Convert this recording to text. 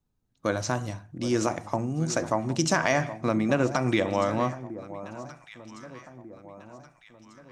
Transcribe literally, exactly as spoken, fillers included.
gọi là sao nhỉ, đi giải phóng giải phóng mấy cái trại á là mình đã được tăng điểm rồi đúng không?